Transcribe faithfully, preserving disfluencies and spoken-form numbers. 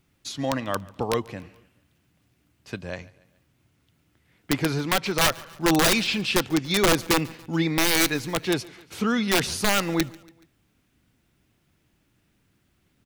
this morning are broken today. Because as much as our relationship with you has been remade, as much as through your Son we've